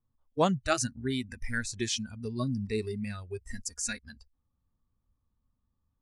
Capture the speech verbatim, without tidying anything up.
One doesn't read the Paris edition of the London Daily Mail with tense excitement.